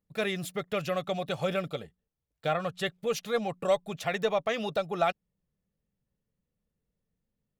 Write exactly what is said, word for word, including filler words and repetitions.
ସରକାରୀ ଇନ୍ସପେକ୍ଟର ଜଣକ ମୋତେ ହଇରାଣ କଲେ, କାରଣ ଚେକ୍‌ପୋଷ୍ଟରେ ମୋ ଟ୍ରକ୍‌କୁ ଛାଡ଼ିଦେବା ପାଇଁ ମୁଁ ତାଙ୍କୁ ଲା...